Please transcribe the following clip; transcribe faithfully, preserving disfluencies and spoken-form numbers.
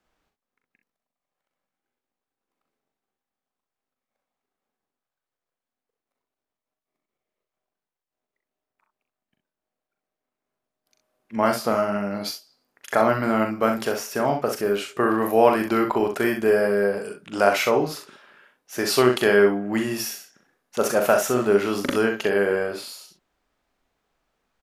Ouais, c'est un, c'est quand même une bonne question parce que je peux voir les deux côtés de, de la chose. C'est sûr que oui, ça serait facile de juste dire que